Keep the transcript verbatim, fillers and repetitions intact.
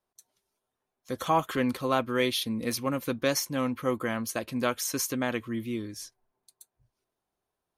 The Cochrane Collaboration is one of the best-known programs that conducts systematic reviews.